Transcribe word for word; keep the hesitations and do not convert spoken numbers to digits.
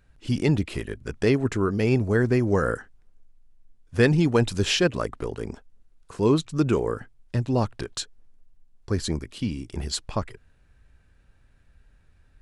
He indicated that they were to remain where they were. Then he went to the shed-like building, closed the door, and locked it, placing the key in his pocket.